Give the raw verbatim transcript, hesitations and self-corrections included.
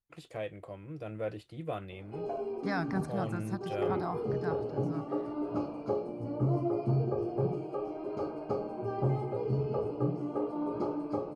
Möglichkeiten kommen, dann werde ich die wahrnehmen. Ja, ganz genau, das Und hatte ich gerade ähm, auch gedacht. Also,